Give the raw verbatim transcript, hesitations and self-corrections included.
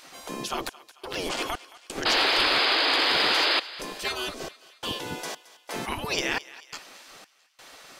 Stop. Come on. Oh, yeah.